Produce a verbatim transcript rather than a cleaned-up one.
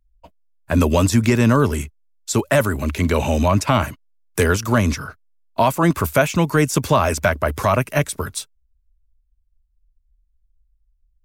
And the ones who get in early so everyone can go home on time. There's Grainger, offering professional-grade supplies backed by product experts